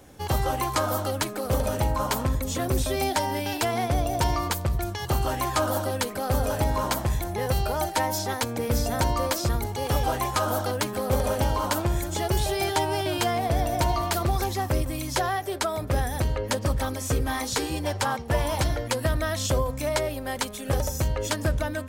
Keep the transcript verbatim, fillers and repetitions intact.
Je me suis réveillée. Le coq a chanté, chanté, chanté. Je me suis réveillée. Dans mon rêve j'avais déjà des bambins. Le coq ne s'imaginait pas belle. Le gars m'a choqué, il m'a dit tu l'os. Je ne veux pas me